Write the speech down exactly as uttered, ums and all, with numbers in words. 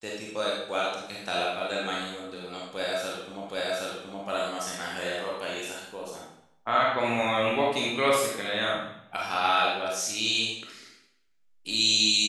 este tipo de cuartos que está a la par del baño donde uno puede hacer como puede hacer como para almacenaje de ropa y esas cosas. Ah, como un walk-in closet que le llaman. Ajá, algo así. Y